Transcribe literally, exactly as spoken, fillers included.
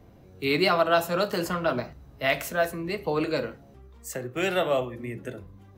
ఏది ఎవరు రాశారో తెలిసి ఉండాలి. యాక్స్ రాసింది పౌల్ గారు. సరిపోయారా బాబు మీ ఇద్దరు.